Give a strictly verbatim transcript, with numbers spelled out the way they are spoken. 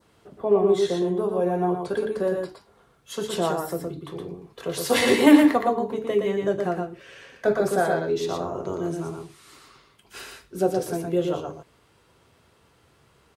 po mom mišljenju dovoljan autoritet, što će ja sad biti tu, troši svoje vrijeme kad mogu biti negdje da tako sam razmišljala, da ne znam, zato sam i bježala.